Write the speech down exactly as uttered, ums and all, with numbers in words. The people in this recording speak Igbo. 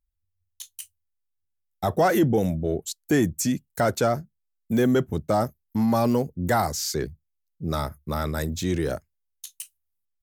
Akwa Ibom bụ steeti kacha na-emepụta mmanụ gaasị na na Naịjirịa.